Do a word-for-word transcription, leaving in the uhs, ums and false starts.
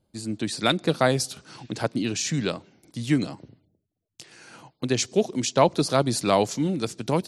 Die sind durchs Land gereist und hatten ihre Schüler, die Jünger. Und der Spruch, im Staub des Rabbis laufen, das bedeutet